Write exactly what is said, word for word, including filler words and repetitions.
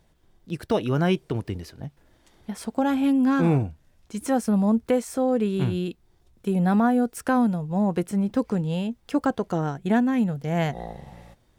行くとは言わないと思っていいんですよね。いやそこら辺が、うん、実はそのモンテッソーリっていう名前を使うのも別に特に許可とかはいらないので、